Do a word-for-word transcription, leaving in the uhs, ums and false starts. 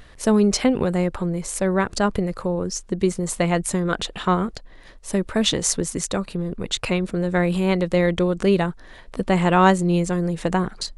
So intent were they upon this, so wrapped up in the cause, the business they had so much at heart, so precious was this document which came from the very hand of their adored leader, that they had eyes and ears only for that.